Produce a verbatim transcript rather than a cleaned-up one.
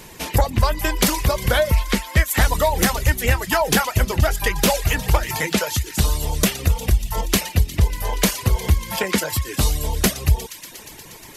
From London to the Bay, it's hammer, go, hammer, empty, hammer, yo, hammer, and the rest can't go in play. Can't touch this. Can't touch this.